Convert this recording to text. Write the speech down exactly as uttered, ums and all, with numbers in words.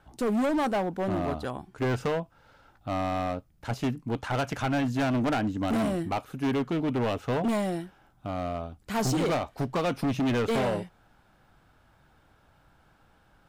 좀 위험하다고 보는 아, 거죠. 그래서 아, 다시 뭐 다 같이 가난해지는 건 아니지만 네. 막수주의를 끌고 들어와서 네. 아, 다시 국가, 국가가 중심이 돼서 네.